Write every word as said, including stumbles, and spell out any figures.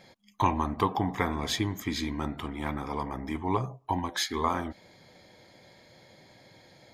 El mentó comprèn la símfisi mentoniana de la mandíbula o maxil·lar inferior.